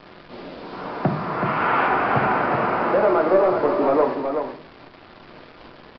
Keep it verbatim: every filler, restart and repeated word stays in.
Era Macron por tu balón, tu balón.